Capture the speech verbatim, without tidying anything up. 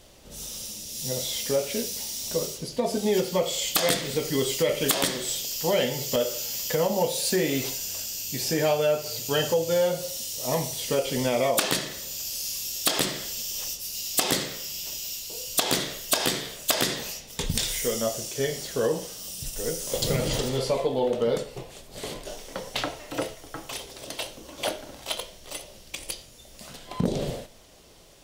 I'm going to stretch it. This doesn't need as much stretch as if you were stretching on the springs, but you can almost see, you see how that's wrinkled there? I'm stretching that out. Make sure nothing came through. Good. I'm going to trim this up a little bit.